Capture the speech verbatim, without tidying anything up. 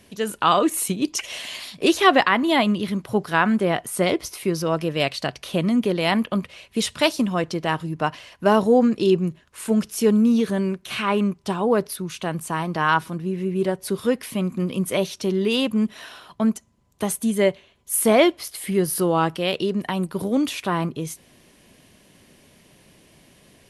wie das aussieht. Ich habe Anja in ihrem Programm der Selbstfürsorgewerkstatt kennengelernt und wir sprechen heute darüber, warum eben Funktionieren kein Dauerzustand sein darf und wie wir wieder zurückfinden ins echte Leben und dass diese Selbstfürsorge eben ein Grundstein ist